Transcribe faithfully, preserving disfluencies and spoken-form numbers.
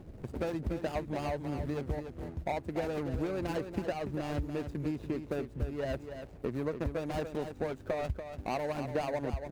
It's thirty-two thousand miles in this vehicle. Altogether, really nice two thousand nine Mitsubishi Eclipse G S. If you're looking for a nice little sports car, Autoline's got one with